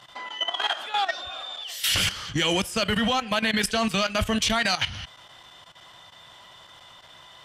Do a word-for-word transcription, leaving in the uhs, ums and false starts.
Yo, what's up everyone? My name is Johnson and I'm from China.